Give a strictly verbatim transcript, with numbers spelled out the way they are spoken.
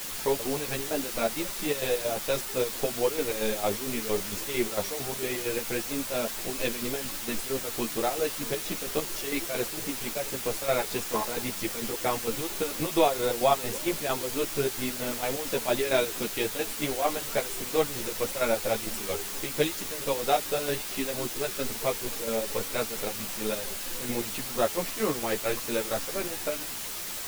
Unul eveniment de tradiție, această coborâre a junilor Bistriei Brașovului reprezintă un eveniment de ținută culturală și felicit pe toți cei care sunt implicați în păstrarea acestor tradiții, pentru că am văzut nu doar oameni simpli, am văzut din mai multe paliere ale societății oameni care sunt dornici de păstrarea tradițiilor. Îi felicit încă o dată și le mulțumesc pentru faptul că păstrează tradițiile în municipiul Brașov și nu numai tradițiile brașovene,